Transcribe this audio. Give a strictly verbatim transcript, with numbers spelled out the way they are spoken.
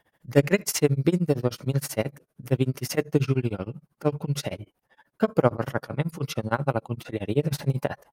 Decret cent vint de dos mil set, de vint-i-set de juliol, del Consell, que aprova el Reglament Funcional de la Conselleria de Sanitat.